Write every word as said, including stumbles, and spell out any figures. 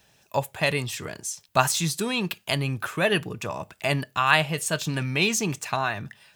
of pet insurance. But she's doing an incredible job, and I had such an amazing time